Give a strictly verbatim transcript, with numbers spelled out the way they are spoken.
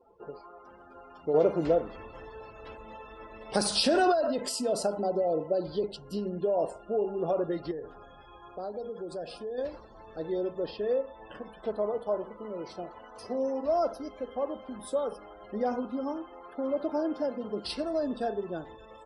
دوباره پولدار میشه. پس چرا باید یک سیاستمدار و یک دیندار فرمول ها رو بگه؟ برگرد به گذشته اگه یاد باشه تو کتاب‌های تاریخیتون نوشتن تورات یک کتاب پولساز به یهودی ها تورات رو قایم کرده بودن. چرا قایم کرده بودن؟